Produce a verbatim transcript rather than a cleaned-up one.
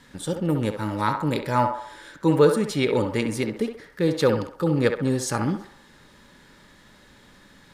sản xuất nông nghiệp hàng hóa công nghệ cao, cùng với duy trì ổn định diện tích cây trồng công nghiệp như sắn,